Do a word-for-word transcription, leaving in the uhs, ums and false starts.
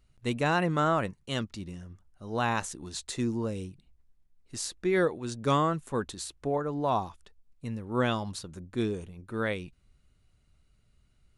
They got him out and emptied him. Alas, it was too late. His spirit was gone for to sport aloft in the realms of the good and great.